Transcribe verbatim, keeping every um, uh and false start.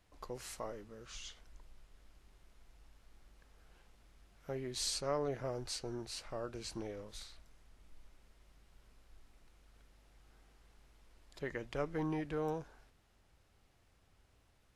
Fibers. I use Sally Hansen's Hard as Nails. Take a dubbing needle,